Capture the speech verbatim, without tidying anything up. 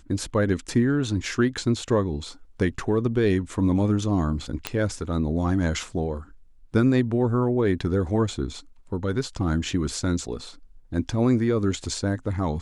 In spite of tears and shrieks and struggles, they tore the babe from the mother's arms and cast it on the lime ash floor. Then they bore her away to their horses, for by this time she was senseless, and telling the others to sack the house,